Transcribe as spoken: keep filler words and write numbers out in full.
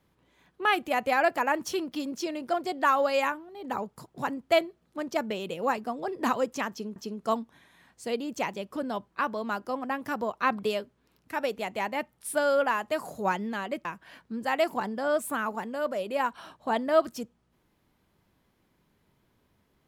莫定定咧甲咱凊金，像你讲这老的啊，你老翻颠，阮才袂咧。我会讲，阮老的真真真讲，所以你食者困哦，啊无嘛讲咱较无压力，较袂定定咧做啦，咧烦啦，咧啊，毋知咧烦恼啥，烦恼袂了，烦恼一。